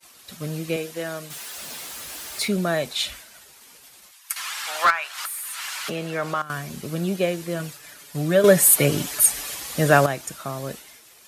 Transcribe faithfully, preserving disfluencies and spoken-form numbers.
when you gave them too much rights in your mind, when you gave them real estate, as I like to call it,